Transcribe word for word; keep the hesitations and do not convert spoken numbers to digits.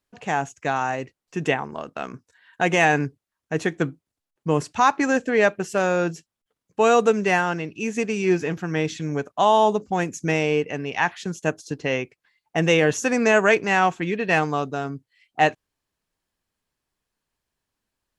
podcast guide to download them. Again, I took the most popular three episodes, boiled them down in easy to use information with all the points made and the action steps to take. And they are sitting there right now for you to download them at